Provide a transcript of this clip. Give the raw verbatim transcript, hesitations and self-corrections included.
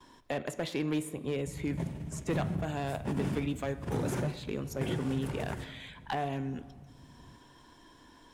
um, especially in recent years, who've stood up for her and been really vocal, especially on social media. Um,